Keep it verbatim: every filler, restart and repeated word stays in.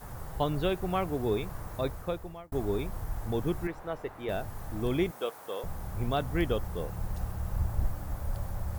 Sanjay Kumar Gogoi, Akshay Kumar Gogoi, Madhutrishna Chetia, Lalit Dutta, Himadri Dutta.